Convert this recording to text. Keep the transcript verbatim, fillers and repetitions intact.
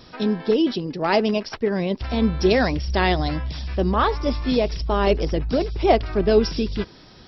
engaging driving experience, and daring styling, the Mazda C X five is a good pick for those seeking